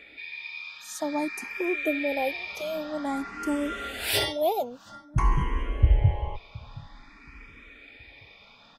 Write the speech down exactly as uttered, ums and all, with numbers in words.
So I told them what I do and I do it when.